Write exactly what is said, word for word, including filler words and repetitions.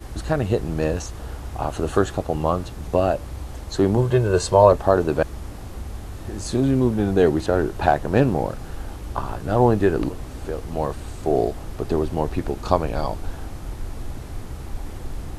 it was kind of hit and miss uh, for the first couple months. But so we moved into the smaller part of the bank. As soon as we moved into there, we started to pack them in more. Uh, not only did it look more full, but there was more people coming out.